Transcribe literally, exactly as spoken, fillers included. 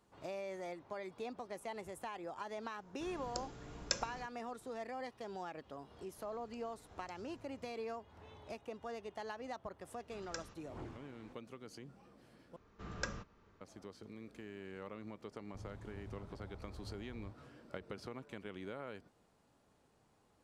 eh, del, por el tiempo que sea necesario. Además, vivo paga mejor sus errores que muerto. Y solo Dios, para mi criterio, es quien puede quitar la vida porque fue quien nos los dio. Yo encuentro que sí. La situación en que ahora mismo todas estas masacres y todas las cosas que están sucediendo, hay personas que en realidad